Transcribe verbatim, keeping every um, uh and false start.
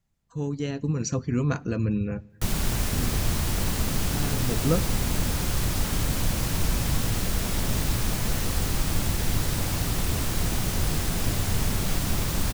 Khô da của mình sau khi rửa mặt là mình à, thoa một lớp.